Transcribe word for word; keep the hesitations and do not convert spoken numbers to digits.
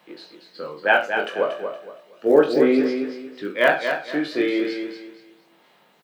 So that's the twelve. Four C's, two F's, two C's,